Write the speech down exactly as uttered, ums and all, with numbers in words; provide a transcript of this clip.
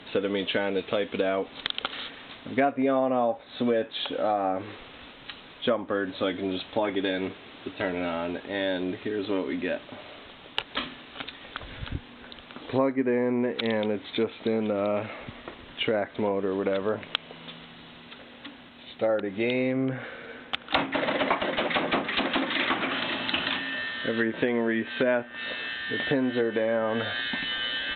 instead of me trying to type it out. I've got the on-off switch uh, jumpered, so I can just plug it in to turn it on, and here's what we get. Plug it in, and it's just in uh, track mode or whatever. Start a game. Everything resets. The pins are down.